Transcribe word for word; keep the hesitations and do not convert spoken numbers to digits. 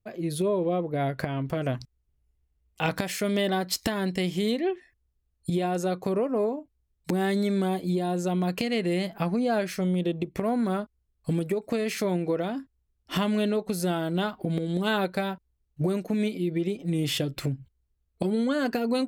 izooba bwa Kampala. Akashomera kitantehiire yaza kororo bwanyuma yaza Makerere aho yashomire diploma omu by'okweshongora hamwe n'okuzaana omu mwaka gw'enkumi ibiri n'ishatu. Omu mwaka